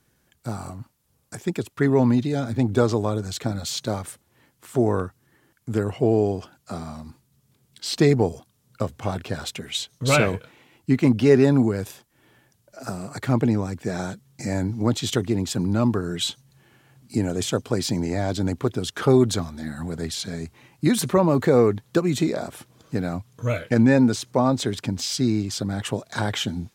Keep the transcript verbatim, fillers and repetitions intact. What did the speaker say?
Um, I think it's Pre-Roll Media. I think does a lot of this kind of stuff for their whole um, stable of podcasters. Right. So you can get in with uh, a company like that, and once you start getting some numbers, you know, they start placing the ads, and they put those codes on there where they say, use the promo code W T F, you know. Right. And then the sponsors can see some actual action